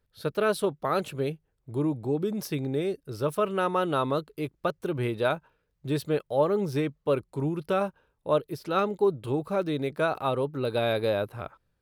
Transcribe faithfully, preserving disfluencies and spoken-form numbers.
सत्रह सौ पाँच में, गुरु गोबिंद सिंह ने ज़फ़रनामा नामक एक पत्र भेजा जिसमें औरंगज़ेब पर क्रूरता और इस्लाम को धोखा देने का आरोप लगाया गया था।